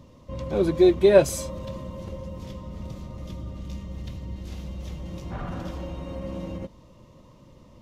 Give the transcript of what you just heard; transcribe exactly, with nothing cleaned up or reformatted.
That was a good guess.